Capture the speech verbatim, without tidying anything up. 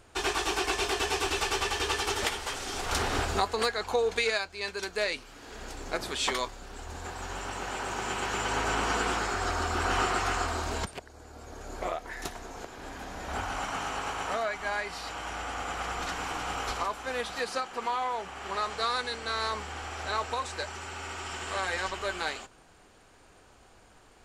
Nothing like a cold beer at the end of the day. That's for sure. Alright guys. I'll finish this up tomorrow when I'm done, and, um, and I'll post it. Alright, have a good night.